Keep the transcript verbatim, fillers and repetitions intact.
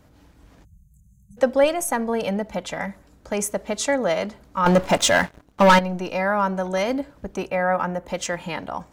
The blade assembly in the pitcher, place the pitcher lid on the pitcher, aligning the arrow on the lid with the arrow on the pitcher handle.